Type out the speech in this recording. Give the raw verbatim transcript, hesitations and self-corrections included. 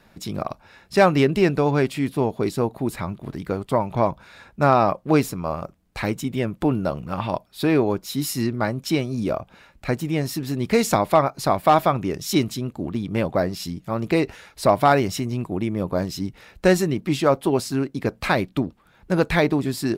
像联电都会去做回收库藏股的一个状况，那为什么台积电不能呢？所以我其实蛮建议哦，台积电是不是你可以少放少发放点现金股利没有关系，然后你可以少发点现金股利没有关系，但是你必须要做出一个态度，那个态度就是